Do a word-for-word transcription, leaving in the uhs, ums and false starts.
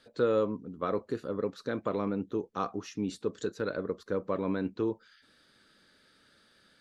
Dva roky v Evropském parlamentu a už místo předseda Evropského parlamentu.